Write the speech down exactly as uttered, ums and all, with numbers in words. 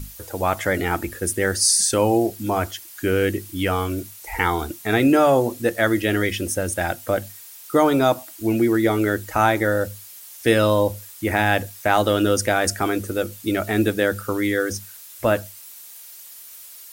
to watch right now because there's so much good young talent. And I know that every generation says that, but growing up when we were younger, Tiger, Phil, you had Faldo and those guys coming to the, you know, end of their careers. But